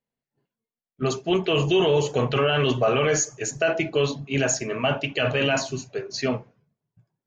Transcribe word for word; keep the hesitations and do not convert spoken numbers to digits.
Los puntos duros controlan los valores estáticos y la cinemática de la suspensión.